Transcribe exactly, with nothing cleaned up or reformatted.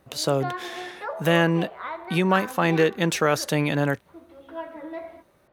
episode, then you might find it interesting and entertaining.